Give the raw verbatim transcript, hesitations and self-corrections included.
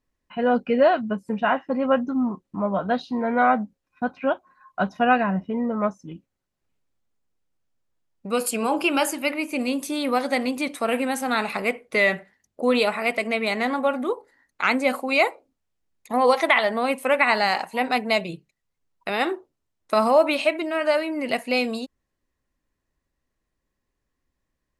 حلوة كده، بس مش عارفة ليه برضو م- ما بقدرش ان انا اقعد فترة اتفرج على فيلم مصري. بصي ممكن، بس فكرة ان انتي واخدة ان انتي تتفرجي مثلا على حاجات آه، كوري او حاجات اجنبي. يعني انا برضو عندي اخويا، هو واخد على ان هو يتفرج على افلام اجنبي. تمام. فهو بيحب النوع ده قوي من الافلام.